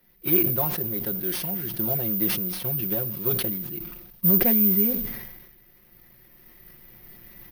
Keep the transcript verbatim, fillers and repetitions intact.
Et dans cette méthode de champ, justement, on a une définition du verbe vocaliser. Vocaliser,